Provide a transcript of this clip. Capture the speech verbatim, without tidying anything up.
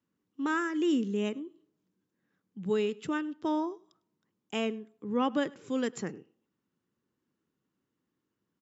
Mah Li Lian, Boey Chuan Poh, and Robert Fullerton.